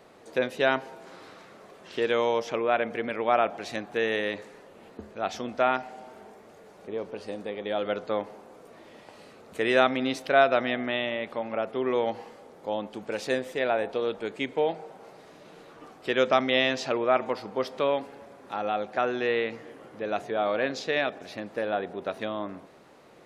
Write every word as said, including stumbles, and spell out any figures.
Quiero saludar en primer lugar al presidente de la Xunta, querido presidente, querido Alberto. Querida ministra, también me congratulo con tu presencia y la de todo tu equipo. Quiero también saludar, por supuesto, al alcalde de la ciudad de Orense, al presidente de la Diputación